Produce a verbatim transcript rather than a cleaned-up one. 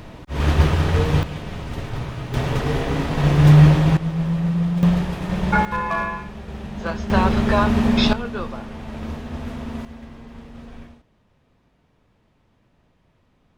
Zastávka Šaldova.